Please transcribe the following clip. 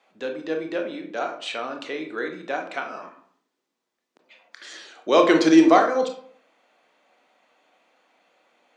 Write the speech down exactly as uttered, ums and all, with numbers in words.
w w w dot sean k grady dot com. Welcome to the Environmental